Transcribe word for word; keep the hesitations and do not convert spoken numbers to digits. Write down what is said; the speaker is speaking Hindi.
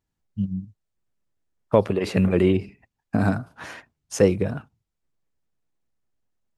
पॉपुलेशन बड़ी। हाँ, सही कहा।